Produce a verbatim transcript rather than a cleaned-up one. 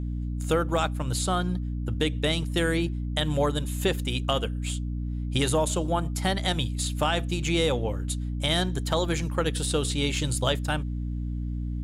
Third Rock from the Sun, The Big Bang Theory, and more than fifty others. He has also won ten Emmys, five D G A Awards, and the Television Critics Association's Lifetime